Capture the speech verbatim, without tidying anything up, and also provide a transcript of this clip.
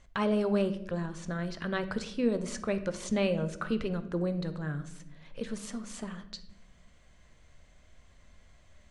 I lay awake last night, and I could hear the scrape of snails creeping up the window glass. It was so sad.